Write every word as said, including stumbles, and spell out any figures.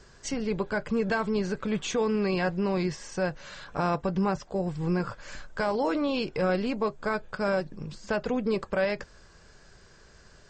либо как недавний заключенный одной из а, подмосковных колоний, либо как а, сотрудник проекта